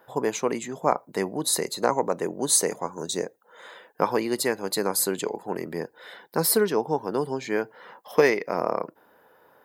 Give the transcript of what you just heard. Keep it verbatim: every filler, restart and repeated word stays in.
后面说了一句话 they would say， 请大伙儿把 they would say 画横线，然后一个箭头箭到四十九个空里边。那四十九个空很多同学会呃